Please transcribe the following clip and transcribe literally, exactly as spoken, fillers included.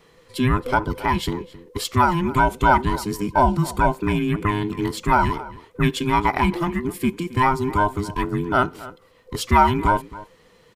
During publication, Australian Golf Digest is the oldest golf media brand in Australia, reaching over eight hundred fifty thousand golfers every month. Australian Golf